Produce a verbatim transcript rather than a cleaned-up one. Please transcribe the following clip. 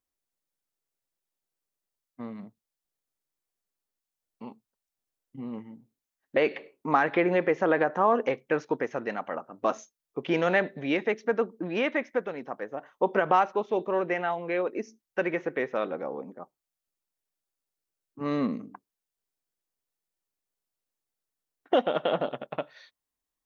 हम्म हम्म हम्म। Like marketing में पैसा लगा था और एक्टर्स को पैसा देना पड़ा था बस, क्योंकि इन्होंने वीएफएक्स पे तो वीएफएक्स पे तो नहीं था पैसा, वो प्रभास को सौ करोड़ देना होंगे और इस तरीके से पैसा लगा वो इनका। हम्म।